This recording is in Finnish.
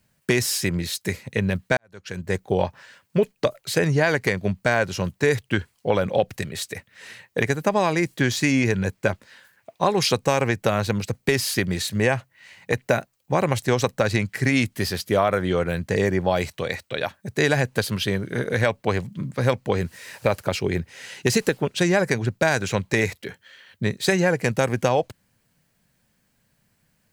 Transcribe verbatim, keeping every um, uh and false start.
pessimisti ennen päätöksentekoa, mutta sen jälkeen kun päätös on tehty, olen optimisti. Eli tämä tavallaan liittyy siihen, että alussa tarvitaan semmoista pessimismiä, että varmasti osattaisiin kriittisesti arvioida niitä eri vaihtoehtoja, että ei lähdettäisi semmoisiin helppoihin, helppoihin ratkaisuihin. Ja sitten kun sen jälkeen, kun se päätös on tehty, niin sen jälkeen tarvitaan optimisti.